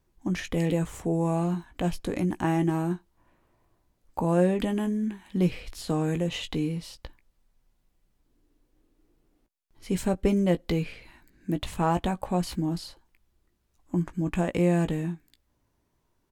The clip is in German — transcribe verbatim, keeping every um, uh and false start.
und stell dir vor, dass du in einer goldenen Lichtsäule stehst. Sie verbindet dich mit Vater Kosmos und Mutter Erde